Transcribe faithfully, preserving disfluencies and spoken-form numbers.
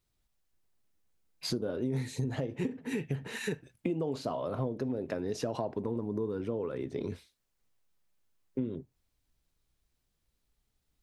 是的，因为现在运动少了，然后根本感觉消化不动那么多的肉了，已经。嗯。